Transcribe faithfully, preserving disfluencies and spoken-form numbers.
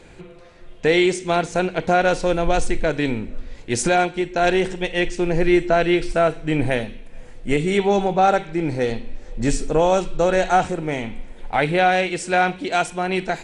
तेईस मार्च सन अठारह सौ नवासी का दिन इस्लाम की तारीख में एक सुनहरी तारीख सा दिन है। यही वो मुबारक दिन है जिस रोज़ दौरे आखिर में अहिया इस्लाम की आसमानी